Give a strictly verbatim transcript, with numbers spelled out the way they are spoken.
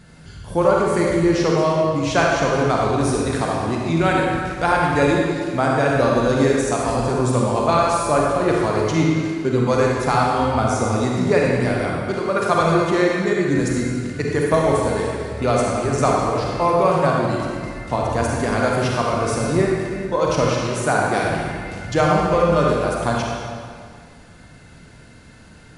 خوراک فکری شما بیشک شامل مقادیر زیادی خبرهای ایرانه. به همین دلیل من در لابلای صفحات روزنامه‌ها و سایت‌های خارجی به دنبال طعم و مزه‌های دیگری می‌گردم، به دنبال خبرهایی که نمی‌دونستید اتفاق افتاده یا از همه زبانش آگاه نبودید. پادکستی که هدفش خبررسانیه با چاشنی سرگرمی. جهان با نادر از پنج